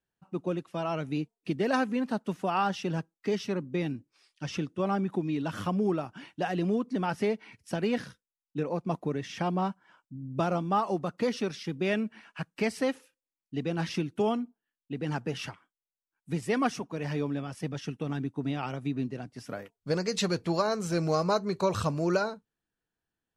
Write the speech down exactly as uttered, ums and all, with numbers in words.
בכל כפר ערבי, כדי להבין את התופעה של הקשר בין השלטון המקומי לחמולה, לאלימות, למעשה צריך לראות מה קורה שמה, ברמה או בקשר שבין הכסף לבין השלטון לבין הפשע. וזה מה שקורה היום למעשה בשלטון המקומי הערבי במדינת ישראל. ונגיד שבטורעאן זה מועמד מכל חמולה,